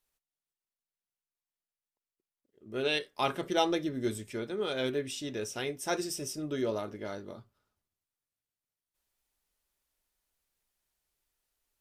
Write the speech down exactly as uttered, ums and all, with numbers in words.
Böyle arka planda gibi gözüküyor değil mi? Öyle bir şeydi. Sen sadece sesini duyuyorlardı galiba.